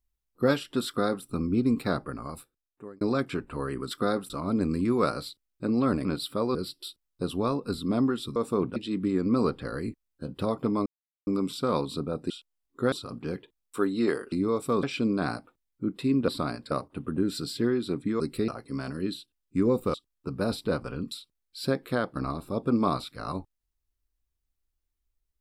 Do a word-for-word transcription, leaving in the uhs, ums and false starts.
Gresh describes the meeting Kaparnoff during a lecture tour he was scribes on in the U S and learning his fellowists, as well as members of the F O D, K G B, and military, had talked among themselves about the Gresh subject for years. The U F O Gresh and Knapp, who teamed a scientist up to produce a series of U F O documentaries, U F Os, The Best Evidence, set Kaparnoff up in Moscow